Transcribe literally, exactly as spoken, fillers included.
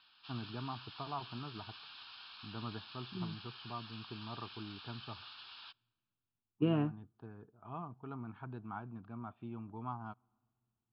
هنتجمع في الطلعة وفي النزلة حتى. ده ما بيحصلش، احنا ما مم. بنشوفش بعض يمكن مرة كل كام شهر. كل ما ياه. نت... اه كل ما نحدد ميعاد نتجمع فيه يوم جمعة